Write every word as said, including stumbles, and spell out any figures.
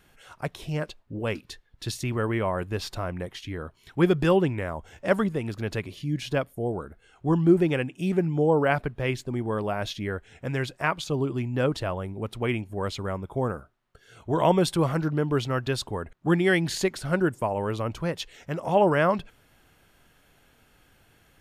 I can't wait to see where we are this time next year. We have a building now. Everything is going to take a huge step forward. We're moving at an even more rapid pace than we were last year, and there's absolutely no telling what's waiting for us around the corner. We're almost to one hundred members in our Discord. We're nearing six hundred followers on Twitch, and all around,